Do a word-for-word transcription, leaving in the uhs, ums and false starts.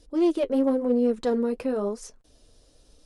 Will you get me one when you have done my curls?